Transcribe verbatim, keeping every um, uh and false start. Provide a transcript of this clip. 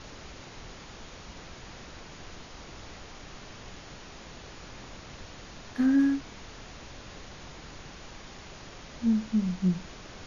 ああ。うんうんうん。